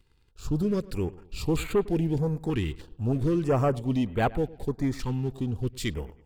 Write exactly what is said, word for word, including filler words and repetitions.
শুধুমাত্র শস্য পরিবহন করে মুঘল জাহাজগুলি ব্যাপক ক্ষতির সম্মুখীন হচ্ছিল।